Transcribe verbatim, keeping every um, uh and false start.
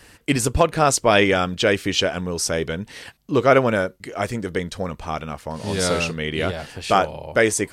It is a podcast by um, Jay Fisher and Will Sabin. Look, I don't want to... I think they've been torn apart enough on, on yeah, social media. Yeah, for sure. But basically,